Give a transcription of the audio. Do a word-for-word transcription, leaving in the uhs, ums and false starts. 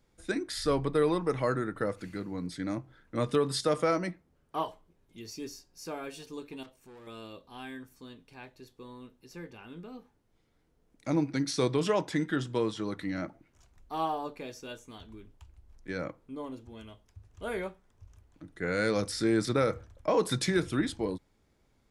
think so, but they're a little bit harder to craft the good ones, you know? You want to throw the stuff at me? Oh, yes, yes. Sorry, I was just looking up for uh, iron, flint, cactus bone. Is there a diamond bow? I don't think so. Those are all Tinker's bows you're looking at. Oh, okay, so that's not good. Yeah. No one is bueno. There you go. Okay, let's see. Is it a... Oh, it's a tier three spoils.